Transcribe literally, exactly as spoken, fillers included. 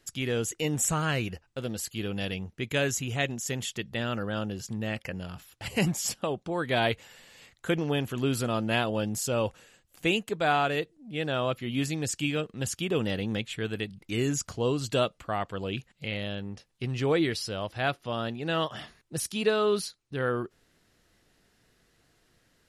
mosquitoes inside of the mosquito netting because he hadn't cinched it down around his neck enough. And so poor guy couldn't win for losing on that one. So think about it. You know, if you're using mosquito mosquito netting, make sure that it is closed up properly and enjoy yourself. Have fun. You know, mosquitoes, they're